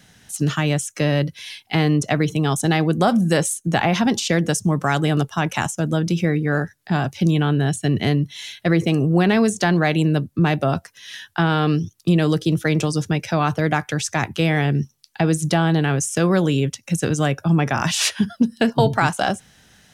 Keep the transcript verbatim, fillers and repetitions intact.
and highest good and everything else. And I would love this, that I haven't shared this more broadly on the podcast. So I'd love to hear your uh, opinion on this and, and everything. When I was done writing the, my book, um, you know, Looking for Angels with my co-author, Doctor Scott Guerin, I was done and I was so relieved because it was like, oh my gosh, the whole process.